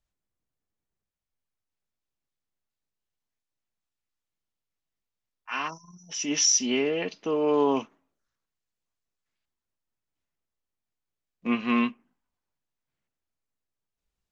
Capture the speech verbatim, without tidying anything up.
Ah, sí es cierto. Ujú.